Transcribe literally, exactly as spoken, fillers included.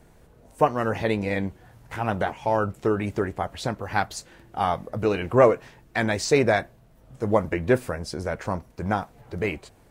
front runner heading in, kind of that hard thirty, thirty-five percent perhaps uh, ability to grow it. And I say that the one big difference is that Trump did not debate